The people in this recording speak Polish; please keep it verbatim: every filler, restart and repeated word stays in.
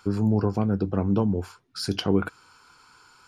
wmurowane do bram domów syczały